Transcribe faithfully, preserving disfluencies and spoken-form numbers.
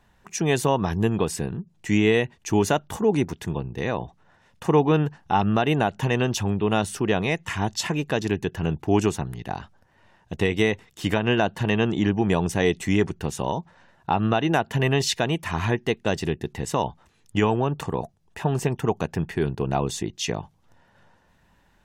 중에서 맞는 것은 뒤에 조사 토록이 붙은 건데요. 토록은 앞말이 나타내는 정도나 수량에 다 차기까지를 뜻하는 보조사입니다. 대개 기간을 나타내는 일부 명사의 뒤에 붙어서 앞말이 나타내는 시간이 다할 때까지를 뜻해서 영원토록, 평생토록 같은 표현도 나올 수 있죠.